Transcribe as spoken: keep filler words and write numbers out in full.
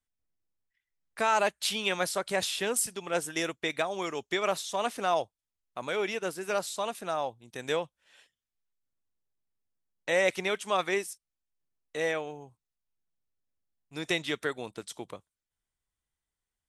Cara, tinha, mas só que a chance do brasileiro pegar um europeu era só na final. A maioria das vezes era só na final, entendeu? É, que nem a última vez. É, eu não entendi a pergunta, desculpa.